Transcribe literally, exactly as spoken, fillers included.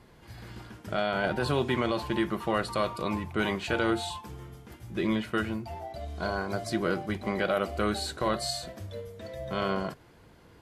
Uh, this will be my last video before I start on the Burning Shadows, the English version. Uh, let's see what we can get out of those cards. Uh,